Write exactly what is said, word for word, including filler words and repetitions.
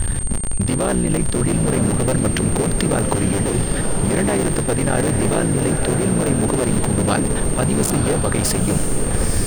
திவால் நிலை தொழில்முறை முகவர் மற்றும் கோட்திவால் குறியீடு இரண்டாயிரத்து பதினாறு திவால் நிலை தொழில்முறை முகவரின் குழுவால் பதிவு செய்ய வகை செய்யும்.